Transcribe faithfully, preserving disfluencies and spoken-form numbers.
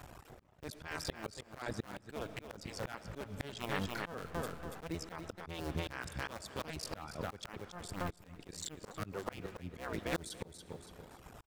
His passing was surprisingly good because he's got good vision and curve, but he's got the ping pass pass play style, which I personally think is super underrated and very, very useful.